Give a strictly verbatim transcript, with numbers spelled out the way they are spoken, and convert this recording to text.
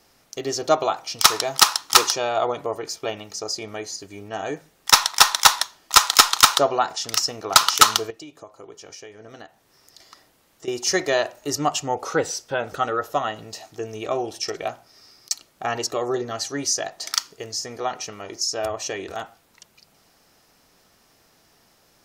It is a double action trigger, which uh, I won't bother explaining because I assume most of you know. Double action, single action with a decocker, which I'll show you in a minute. The trigger is much more crisp and kind of refined than the old trigger, and it's got a really nice reset in single action mode, so I'll show you that.